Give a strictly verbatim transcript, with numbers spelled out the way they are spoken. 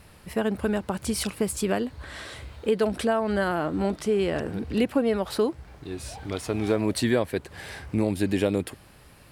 faire une première partie sur le festival. Et donc là, on a monté euh, les premiers morceaux. Yes, bah, ça nous a motivés en fait. Nous, on faisait déjà notre